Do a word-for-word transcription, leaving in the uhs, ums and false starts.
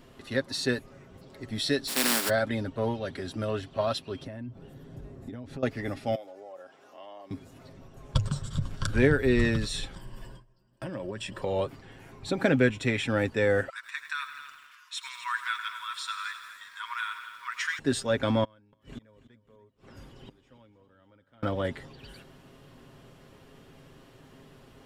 if you have to sit, if you sit center of gravity in the boat like as middle as you possibly can, you don't feel like you're gonna fall in the water. Um, there is, I don't know what you call it, some kind of vegetation right there. I picked up a small largemouth on the left side, and I'm gonna, I'm gonna treat this like I'm on, you know, a big boat with a trolling motor. I'm gonna kind of like